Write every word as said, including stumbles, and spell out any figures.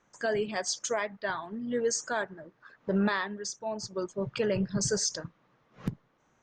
Scully has tracked down Lewis Cardinal, the man responsible for killing her sister.